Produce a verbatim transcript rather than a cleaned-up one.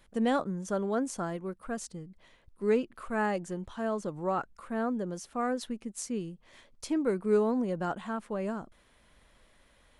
The mountains on one side were crested. Great crags and piles of rock crowned them as far as we could see. Timber grew only about halfway up.